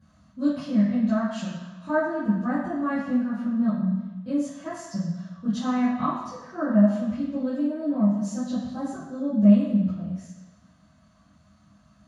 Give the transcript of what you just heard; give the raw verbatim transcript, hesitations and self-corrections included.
Look here, in Darkshire, hardly the breadth of my finger from Milton, is Heston, which I have often heard of from people living in the north as such a pleasant little bathing place.